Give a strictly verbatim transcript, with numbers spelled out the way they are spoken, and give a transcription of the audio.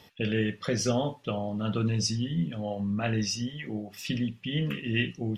Elle est présente en Indonésie, en Malaisie, aux Philippines et au